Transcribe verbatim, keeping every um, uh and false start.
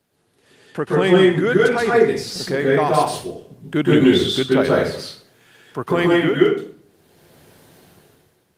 Proclaim good, good tidings, okay, okay, gospel, good, good news, good, good tidings. tidings. Proclaim good, good